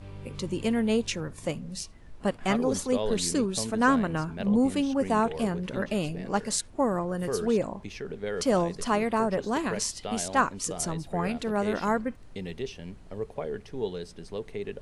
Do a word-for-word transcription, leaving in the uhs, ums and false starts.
to the inner nature of things, but endlessly pursues phenomena, moving without end or aim, like a squirrel in its wheel, till, tired out at last, he stops at some point or other arbit- In addition, a required tool list is located